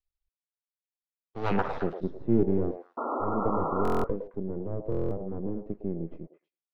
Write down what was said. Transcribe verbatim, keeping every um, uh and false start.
Huwa maħsub lis-Sirja għandha madwar elf tunnellata ta' armamenti kimiċi.